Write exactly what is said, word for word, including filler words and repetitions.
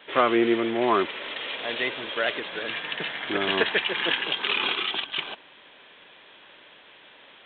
Probably even more. And Jason's brackets then. No.